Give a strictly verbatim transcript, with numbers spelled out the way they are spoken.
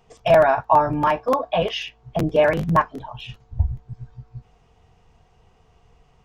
this era are Michael Aish and Gary McIntosh.